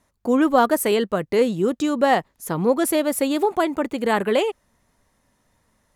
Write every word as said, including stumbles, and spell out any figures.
குழுவாக செயல்பட்டு யூட்யூப சமூக சேவை செய்யவும் பயன்படுத்துகிறார்களே